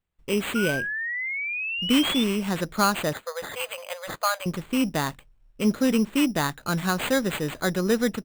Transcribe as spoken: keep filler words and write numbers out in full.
A C A. B C E has a process for receiving and responding to feedback, including feedback on how services are delivered to